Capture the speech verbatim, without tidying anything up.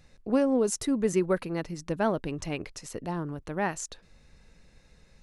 Will was too busy working at his developing tank to sit down with the rest.